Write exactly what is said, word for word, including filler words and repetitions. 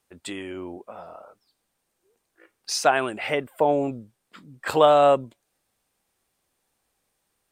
do uh, silent headphone club,